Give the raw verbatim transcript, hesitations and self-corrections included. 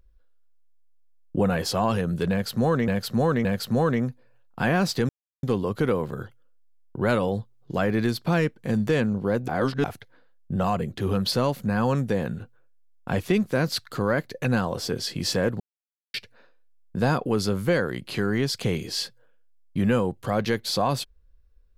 When I saw him the next morning, next morning, next morning, I asked him to look it over. Rettel lighted his pipe and then read the draft, nodding to himself now and then. "I think that's correct analysis," he said. "That was a very curious case. You know Project Saucer